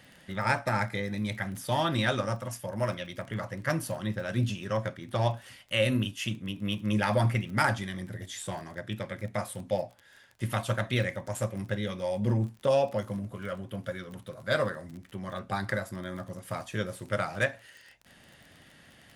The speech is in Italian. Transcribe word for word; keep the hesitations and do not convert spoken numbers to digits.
privata che le mie canzoni, allora trasformo la mia vita privata in canzoni, te la rigiro, capito? E mi, ci, mi, mi, mi lavo anche l'immagine mentre che ci sono, capito? Perché passo un po', ti faccio capire che ho passato un periodo brutto, poi comunque lui ha avuto un periodo brutto davvero, perché un tumore al pancreas non è una cosa facile da superare.